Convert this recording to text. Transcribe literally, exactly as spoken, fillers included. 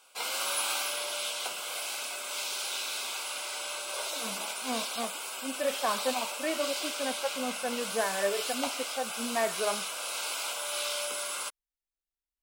Mh, mh, mh. Interessante, no, credo che questo in effetti non sia il mio genere, perché a me se c'è in mezzo la